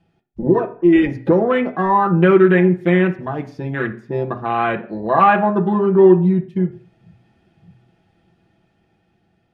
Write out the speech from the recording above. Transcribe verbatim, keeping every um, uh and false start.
What is going on, Notre Dame fans? Mike Singer and Tim Hyde live on the Blue and Gold YouTube